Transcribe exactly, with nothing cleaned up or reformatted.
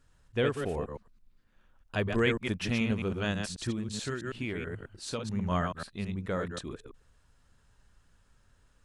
Therefore, I break the chain of events to insert here some remarks in regard to it.